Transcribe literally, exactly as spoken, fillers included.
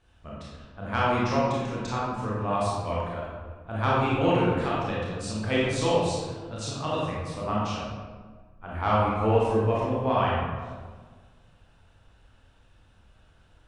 and how he dropped into a tub for a glass of vodka, and how he ordered a cutlet and some caper sauce and some other things for luncheon, and how he called for a bottle of wine.